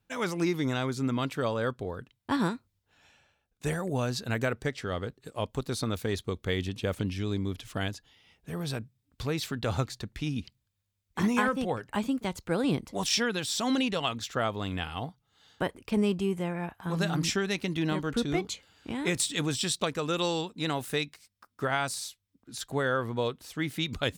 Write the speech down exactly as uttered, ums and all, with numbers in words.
I was leaving and I was in the Montreal airport. Uh-huh. There was, and I got a picture of it. I'll put this on the Facebook page at Jeff and Julie Moved to France. There was a place for dogs to pee in the I, airport. I think, I think that's brilliant. Well, sure, there's so many dogs traveling now. But can they do their um, Well, they, I'm sure they can do number two. Yeah. It's It was just like a little, you know, fake grass square of about three feet by